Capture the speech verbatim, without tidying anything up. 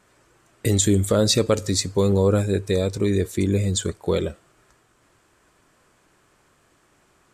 En su infancia participó en obras de teatro y desfiles en su escuela.